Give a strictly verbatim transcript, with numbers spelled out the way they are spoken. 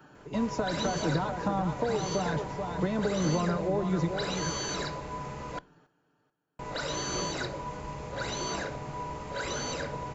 InsideTractor.com forward slash rambling runner or using